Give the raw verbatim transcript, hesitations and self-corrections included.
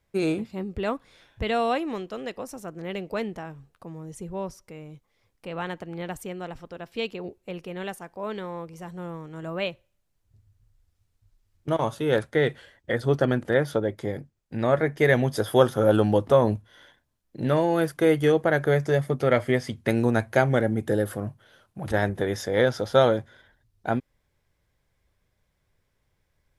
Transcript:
sí. por ejemplo. Pero hay un montón de cosas a tener en cuenta, como decís vos, que, que van a terminar haciendo la fotografía y que el que no la sacó no quizás no, no lo ve. No, sí, es que es justamente eso, de que no requiere mucho esfuerzo darle un botón. No, es que yo para qué voy a estudiar fotografía si tengo una cámara en mi teléfono. Mucha gente dice eso, ¿sabes? A